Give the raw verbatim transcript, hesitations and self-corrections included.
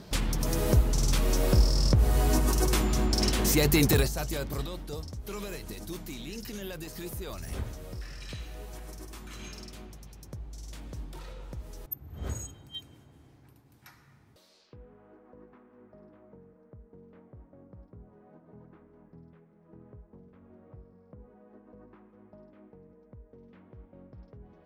Siete interessati al prodotto? Troverete tutti i link nella descrizione.